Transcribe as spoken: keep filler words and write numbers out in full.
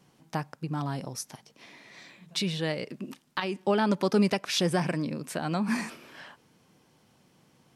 tak by mala aj ostať. Čiže aj Olano potom je tak všezahrňujúca, no?